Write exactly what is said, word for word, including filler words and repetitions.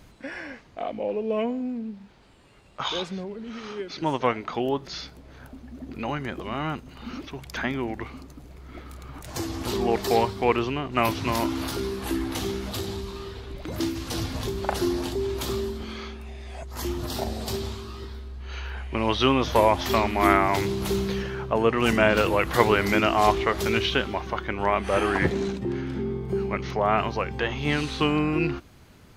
I'm all alone. There's no one here. This motherfucking cords annoying me at the moment. It's all tangled. It's a Lord four cord, isn't it? No, it's not. When I was doing this last time, I um, I literally made it like probably a minute after I finished it. My fucking right battery went flat. I was like, damn, son.